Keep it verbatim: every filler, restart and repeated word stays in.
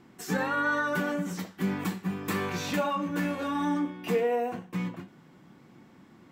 Sons, 'cause you really don't care.